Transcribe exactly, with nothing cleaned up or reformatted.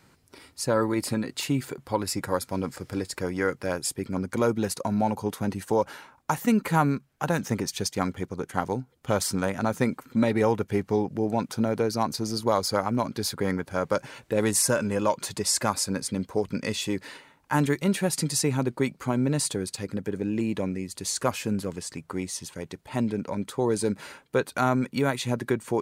Sarah Wheaton, Chief Policy Correspondent for Politico Europe there, speaking on The Globalist on Monocle twenty-four. I think, um, I don't think it's just young people that travel, personally, and I think maybe older people will want to know those answers as well. So I'm not disagreeing with her, but there is certainly a lot to discuss and it's an important issue. Andrew, interesting to see how the Greek Prime Minister has taken a bit of a lead on these discussions. Obviously, Greece is very dependent on tourism, but um, you actually had the good fortune